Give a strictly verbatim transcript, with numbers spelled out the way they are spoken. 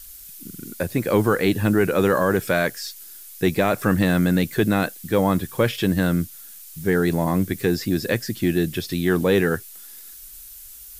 I think, over eight hundred other artifacts they got from him, and they could not go on to question him very long because he was executed just a year later.